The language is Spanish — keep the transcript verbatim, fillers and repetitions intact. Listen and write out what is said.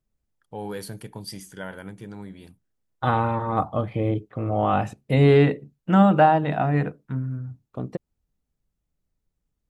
¿O eso en qué consiste? La verdad no entiendo muy bien. Ah, ok, ¿cómo vas? Eh, no, dale, a ver, mm,